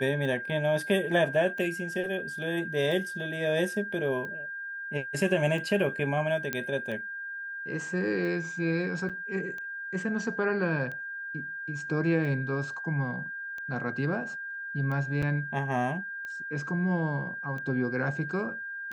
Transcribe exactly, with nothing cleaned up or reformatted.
Ve, mira que no, es que la verdad, te soy sincero, solo de de él solo he leído ese, pero ese también es chero, que más o menos de qué trata. Ese es, eh, o sea, eh, ese no separa la hi- historia en dos como narrativas y más bien Ajá, es es como autobiográfico